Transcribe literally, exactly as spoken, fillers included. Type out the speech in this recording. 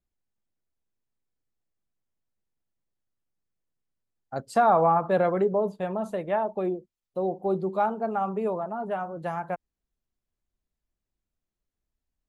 अच्छा, वहां पे रबड़ी बहुत फेमस है क्या कोई? तो कोई दुकान का नाम भी होगा ना, जहाँ जहाँ का।